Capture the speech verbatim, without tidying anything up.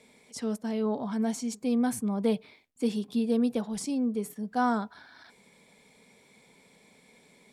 詳細をお話ししていますので、ぜひ聞いてみてほしいんですが、